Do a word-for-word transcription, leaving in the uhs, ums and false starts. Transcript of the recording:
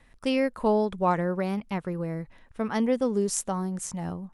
Clear, cold water ran everywhere from under the loose thawing snow.